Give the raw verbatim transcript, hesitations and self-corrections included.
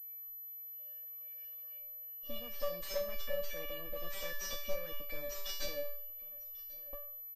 He has done so much ghostwriting that he starts to feel like a ghost, too.